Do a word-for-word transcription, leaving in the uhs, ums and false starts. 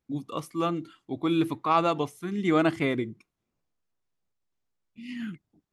موت اصلا، وكل اللي في القاعه بقى باصين لي وانا خارج.